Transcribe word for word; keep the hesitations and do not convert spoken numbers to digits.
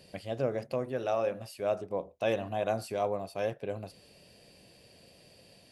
Imagínate lo que es Tokio al lado de una ciudad, tipo, está bien, es una gran ciudad, Buenos Aires, pero es una